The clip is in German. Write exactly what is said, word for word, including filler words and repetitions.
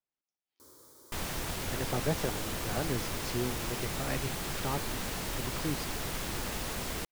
Eine Verbesserung der Handelsbeziehungen mit den Vereinigten Staaten zu begrüßen.